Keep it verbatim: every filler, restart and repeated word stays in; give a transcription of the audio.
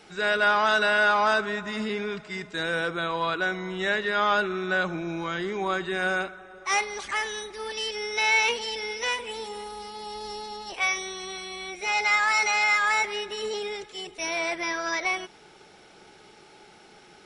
نزل على عبده الكتاب ولم يجعل له عوجا الحمد لله الذي أنزل على عبده الكتاب ولم